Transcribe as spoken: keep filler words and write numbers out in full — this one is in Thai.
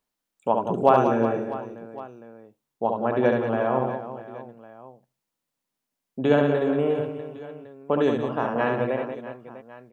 หวังทุกวันเลยหวังมาเดือนนึงแล้วเดือนนึงนี่คนอื่นเขาหางานกันได้